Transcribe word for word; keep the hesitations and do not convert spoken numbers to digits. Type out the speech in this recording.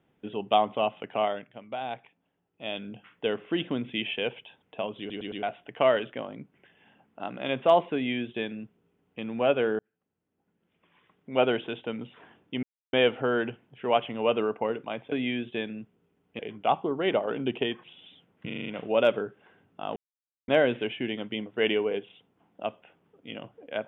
This will bounce off the car and come back, and their frequency shift tells you how fast the car is going. Um, and it's also used in in weather weather systems. You may have heard, if you're watching a weather report, it might say used in, in Doppler radar indicates, you know, whatever. Uh, there is they're shooting a beam of radio waves up, you know, at